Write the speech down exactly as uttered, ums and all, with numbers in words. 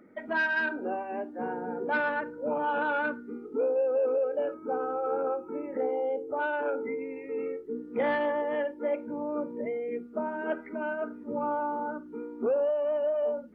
Femmes dans la croix, pour le sang fut répandu, qu'elles écoutent et passent leur foi.